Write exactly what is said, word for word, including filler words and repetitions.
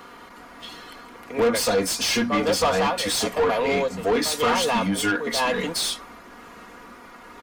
Websites should be designed to support a voice-first user experience.